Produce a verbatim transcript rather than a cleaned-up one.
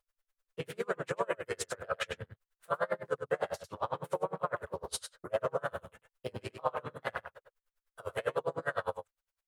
If you enjoyed this production, find the best long-form articles read aloud in the Autumn app, available now